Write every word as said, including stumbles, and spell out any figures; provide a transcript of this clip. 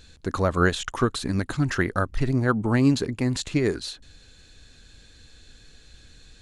The cleverest crooks in the country are pitting their brains against his.